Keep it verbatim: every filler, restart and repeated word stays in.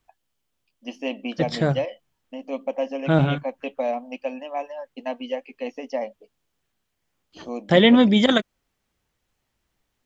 जिससे वीजा मिल अच्छा। जाए। नहीं तो पता चले हाँ कि हाँ। एक हफ्ते पर हम निकलने वाले हैं, बिना वीजा के कैसे जाएंगे, तो थाईलैंड में दिक्कत। वीजा लग